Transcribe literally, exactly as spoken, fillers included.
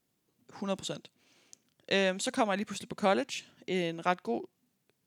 hundrede procent. Øhm, så kommer jeg lige pludselig på college. En ret god